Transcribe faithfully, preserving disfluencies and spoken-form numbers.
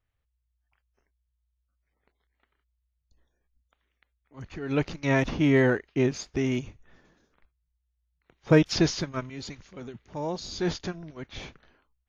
What you're looking at here is the plate system I'm using for the pulse system, which